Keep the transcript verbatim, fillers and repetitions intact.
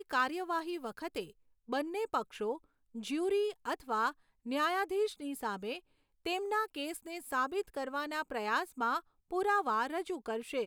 કાર્યવાહી વખતે, બંને પક્ષો જ્યુરી અથવા ન્યાયાધીશની સામે તેમના કેસને સાબિત કરવાના પ્રયાસમાં પુરાવા રજૂ કરશે.